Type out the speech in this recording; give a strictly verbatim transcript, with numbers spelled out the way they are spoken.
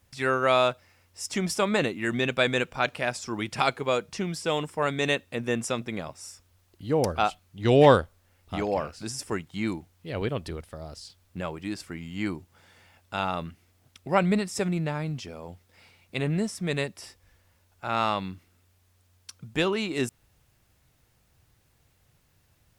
your uh, Tombstone Minute, your minute-by-minute podcast where we talk about Tombstone for a minute and then something else. Yours. Uh, your podcast. Your. This is for you. Yeah, we don't do it for us. No, we do this for you. Um, we're on minute seventy-nine, Joe. And in this minute, um, Billy is